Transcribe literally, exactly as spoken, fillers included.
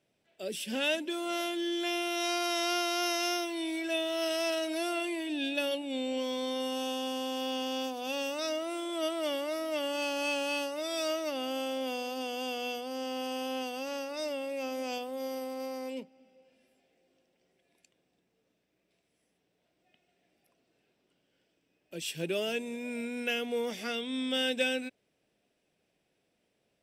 أشهد أن لا إله إلا الله أشهد أن محمدًا